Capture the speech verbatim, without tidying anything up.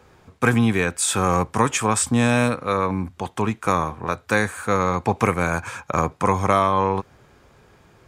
První věc, proč vlastně po tolika letech poprvé prohrál